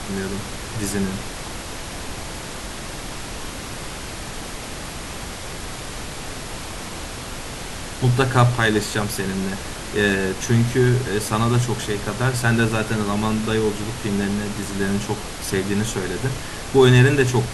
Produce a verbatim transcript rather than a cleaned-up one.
düşünüyorum dizinin. Mutlaka paylaşacağım seninle. E, çünkü e, sana da çok şey katar. Sen de zaten zamanda yolculuk filmlerini, dizilerini çok sevdiğini söyledin. Bu önerin de çok